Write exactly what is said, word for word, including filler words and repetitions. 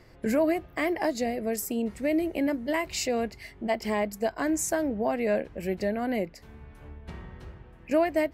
Rohit and Ajay were seen twinning in a black shirt that had the Unsung Warrior written on it. Rohit had